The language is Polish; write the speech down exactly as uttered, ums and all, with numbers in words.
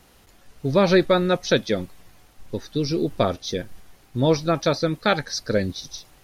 Uważaj pan na przeciąg — powtórzył uparcie. — Można czasem kark skręcić.